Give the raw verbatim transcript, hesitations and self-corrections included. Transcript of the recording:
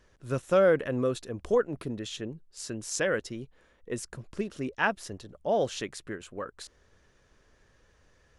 The third and most important condition, sincerity, is completely absent in all Shakespeare's works.